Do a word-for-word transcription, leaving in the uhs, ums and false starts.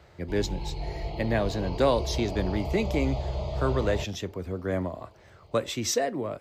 a business. And now as an adult, she has been rethinking her relationship with her grandma. What she said was,